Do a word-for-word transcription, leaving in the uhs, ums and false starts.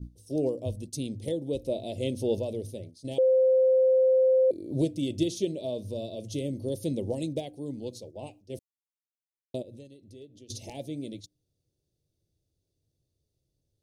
floor of the team, paired with a, a handful of other things. Now, with the addition of uh, of J M Griffin, the running back room looks a lot different uh, than it did just having an experience.